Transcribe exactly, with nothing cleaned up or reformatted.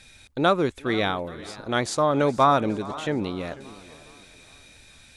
Another three hours, and I saw no bottom to the chimney yet.